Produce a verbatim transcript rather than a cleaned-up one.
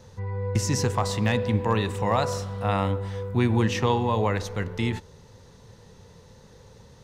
This is a fascinating project for us, and we will show our expertise